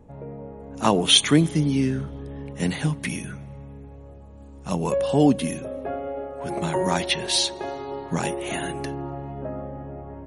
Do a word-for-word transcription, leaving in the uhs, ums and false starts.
I will strengthen you and help you. I will uphold you with my righteous right hand.